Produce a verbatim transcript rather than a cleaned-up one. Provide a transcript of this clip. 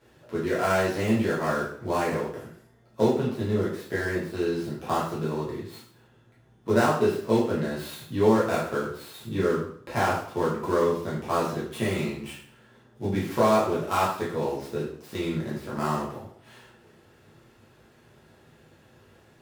with your eyes and your heart wide open, open to new experiences and possibilities. Without this openness, your efforts, your path toward growth and positive change will be fraught with obstacles that seem insurmountable.